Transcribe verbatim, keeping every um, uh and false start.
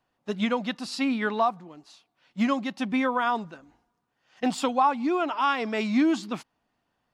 that you don't get to see your loved ones. You don't get to be around them. And so while you and I may use the